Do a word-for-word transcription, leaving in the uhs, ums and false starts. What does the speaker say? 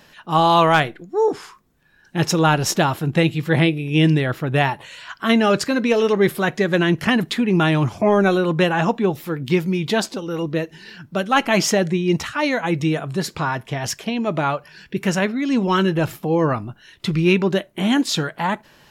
All right. Woo. That's a lot of stuff, and thank you for hanging in there for that. I know it's going to be a little reflective, and I'm kind of tooting my own horn a little bit. I hope you'll forgive me just a little bit. But like I said, the entire idea of this podcast came about because I really wanted a forum to be able to answer act.